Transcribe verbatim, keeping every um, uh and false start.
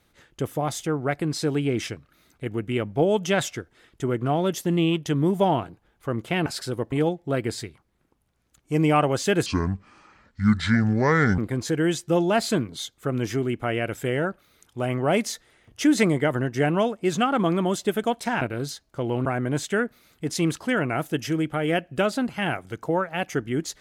to foster reconciliation. It would be a bold gesture to acknowledge the need to move on from casks of a real legacy. In the Ottawa Citizen, Eugene Lang considers the lessons from the Julie Payette affair. Lang writes, choosing a Governor-General is not among the most difficult tasks. Colonial Prime Minister, it seems clear enough that Julie Payette doesn't have the core attributes